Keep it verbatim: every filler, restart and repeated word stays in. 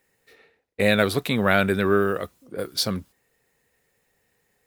And I was looking around, and there were uh, some